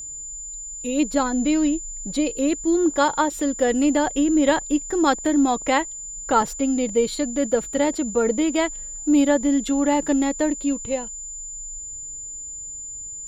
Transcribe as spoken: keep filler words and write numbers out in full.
एह् जानदे होई जे एह् भूमिका हासल करने दा एह् मेरा इकमात्तर मौका ऐ, कास्टिंग निर्देशक दे दफतरै च बड़दे गै मेरा दिल जोरै कन्नै धड़की उट्ठेआ।